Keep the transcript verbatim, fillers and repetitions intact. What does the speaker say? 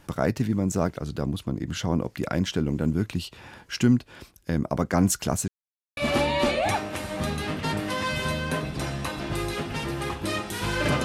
Breite, wie man sagt. Also da muss man eben schauen, ob die Einstellung dann wirklich stimmt. Ähm, aber ganz klassisch.